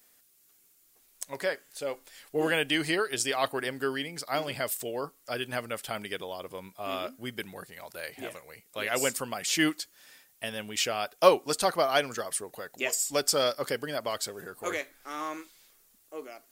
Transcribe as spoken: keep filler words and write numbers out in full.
Okay, so what we're going to do here is the awkward Imgur readings. I only have four. I didn't have enough time to get a lot of them. Uh, mm-hmm. We've been working all day, yeah. haven't we? Like yes. I went from my shoot, and then we shot. Oh, let's talk about item drops real quick. Yes. Let's. Uh, okay, bring that box over here, Corey. Okay. Um. Oh God.